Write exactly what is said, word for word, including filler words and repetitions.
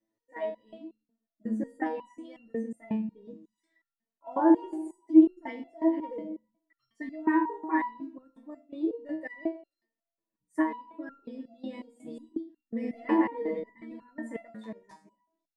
side A, this is side C, and this is side B. All these three sides are hidden. So you have to find what would be the correct side for A, B, and C where they are hidden, and you have a set of triangles.